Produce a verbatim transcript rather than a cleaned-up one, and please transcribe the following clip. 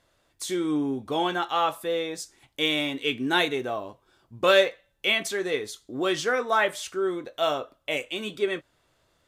to go in the office and ignite it all. But answer this. Was your life screwed up at any given